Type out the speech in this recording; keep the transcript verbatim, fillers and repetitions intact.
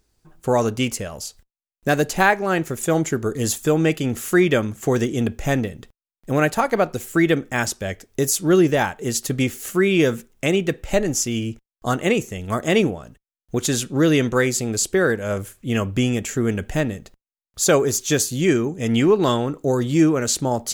for all the details. Now, the tagline for Film Trooper is filmmaking freedom for the independent. And when I talk about the freedom aspect, it's really that, is to be free of any dependency on anything or anyone, which is really embracing the spirit of, you know, being a true independent. So it's just you and you alone, or you and a small